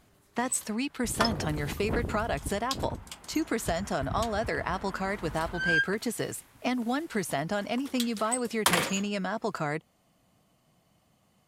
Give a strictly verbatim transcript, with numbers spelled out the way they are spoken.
That's three percent on your favorite products at Apple, two percent on all other Apple Card with Apple Pay purchases, and one percent on anything you buy with your titanium Apple Card